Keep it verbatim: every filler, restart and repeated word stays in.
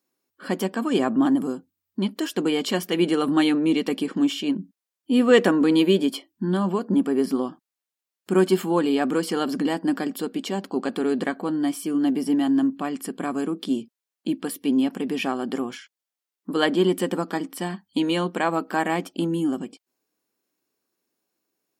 Хотя кого я обманываю? Не то чтобы я часто видела в моем мире таких мужчин. И в этом бы не видеть, но вот не повезло. Против воли я бросила взгляд на кольцо-печатку, которую дракон носил на безымянном пальце правой руки, и по спине пробежала дрожь. Владелец этого кольца имел право карать и миловать.